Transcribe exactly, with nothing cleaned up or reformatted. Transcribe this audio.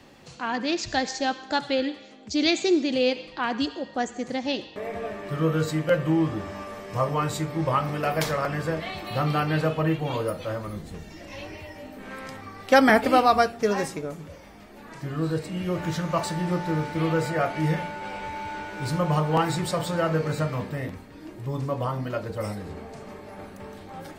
आदेश कश्यप, कपिल, जिले सिंह दिलेर आदि उपस्थित रहे। त्रयोदशी पे दूध भगवान शिव को भांग मिलाकर चढ़ाने से धन धान्य से परिपूर्ण हो जाता है मनुष्य। क्या महत्व है बाबा त्रयोदशी का? त्रयोदशी और कृष्ण पक्ष की जो त्रयोदशी आती है, इसमें भगवान शिव सबसे ज्यादा प्रसन्न होते हैं दूध में भांग मिलाकर चढ़ाने से।